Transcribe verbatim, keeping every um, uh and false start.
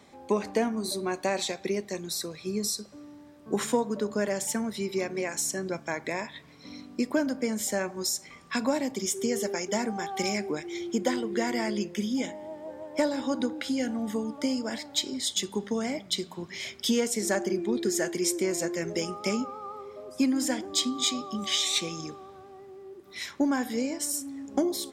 Portamos uma tarja preta no sorriso, o fogo do coração vive ameaçando apagar, e quando pensamos, agora a tristeza vai dar uma trégua e dar lugar à alegria, ela rodopia num volteio artístico, poético, que esses atributos a tristeza também tem, e nos atinge em cheio. Uma vez, uns